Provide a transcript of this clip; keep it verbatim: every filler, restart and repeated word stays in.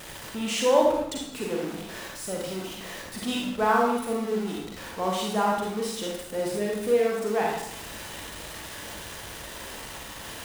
He's sure particularly, said he, to keep Brownie from the wheat. While she's out of mischief, there's no fear of the rest.